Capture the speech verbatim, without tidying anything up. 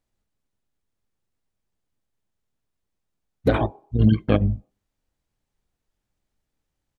ده حقيقي فعلا.